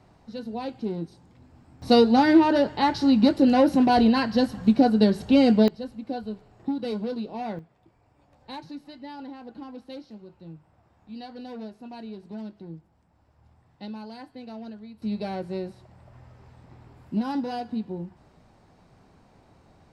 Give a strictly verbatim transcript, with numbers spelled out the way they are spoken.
Just white kids. So learn how to actually get to know somebody, not just because of their skin, but just because of who they really are. Actually sit down and have a conversation with them. You never know what somebody is going through. And my last thing I want to read to you guys is, non-black people,